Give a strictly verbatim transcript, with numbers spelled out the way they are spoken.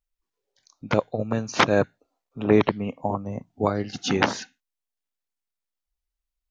The women's have led me on a wild chase.